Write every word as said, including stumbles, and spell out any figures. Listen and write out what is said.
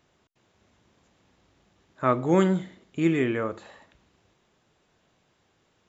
огонь или лед